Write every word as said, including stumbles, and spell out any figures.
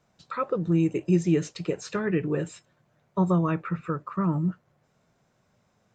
It's probably the easiest to get started with, although I prefer Chrome.